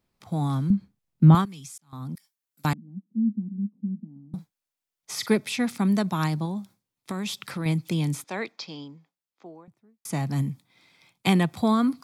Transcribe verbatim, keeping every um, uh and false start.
poem, Mommy Song by Leslie Dudley Corbell. Scripture from the Bible, First Corinthians thirteen, four through seven, and a poem